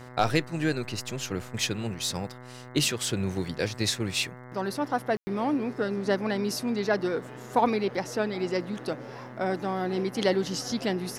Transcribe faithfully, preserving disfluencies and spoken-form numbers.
a répondu à nos questions sur le fonctionnement du centre et sur ce nouveau village des solutions. Dans le centre A F P A du Mans, donc, nous avons la mission déjà de former les personnes et les adultes euh, dans les métiers de la logistique, l'industrie